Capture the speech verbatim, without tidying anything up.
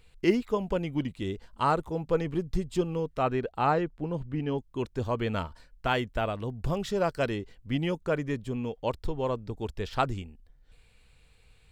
এই কোম্পানিগুলিকে আর কোম্পানি বৃদ্ধির জন্য তাদের আয় পুনঃবিনিয়োগ করতে হবে না, তাই তারা লভ্যাংশের আকারে বিনিয়োগকারীদের জন্য অর্থ বরাদ্দ করতে স্বাধীন।